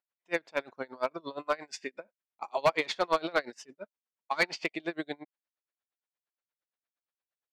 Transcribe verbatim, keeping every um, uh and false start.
diye bir tane coin vardı. Bunların aynısıydı. Ava- Yaşanan olaylar aynısıydı. Aynı şekilde bir gün